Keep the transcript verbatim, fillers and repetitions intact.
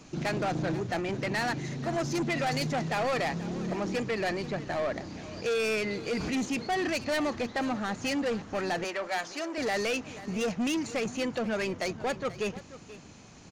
absolutamente nada, como siempre lo han hecho hasta ahora, como siempre lo han hecho hasta ahora. El, el principal reclamo que estamos haciendo es por la derogación de la ley diez mil seiscientos noventa y cuatro, que